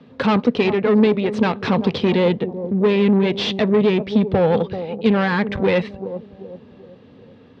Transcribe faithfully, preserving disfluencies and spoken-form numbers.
complicated, or maybe it's not complicated, way in which everyday people interact with